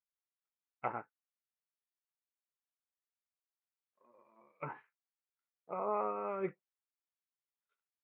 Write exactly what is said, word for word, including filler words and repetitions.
Ajá. Ay.